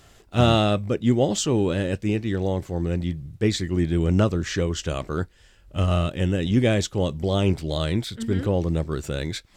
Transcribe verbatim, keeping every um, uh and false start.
Uh, but you also, at the end of your long form, then you basically do another showstopper, uh, and uh, you guys call it Blind Lines. It's mm-hmm. been called a number of things.